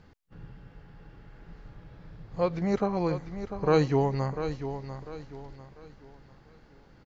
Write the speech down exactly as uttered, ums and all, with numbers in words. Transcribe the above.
адмиралы района района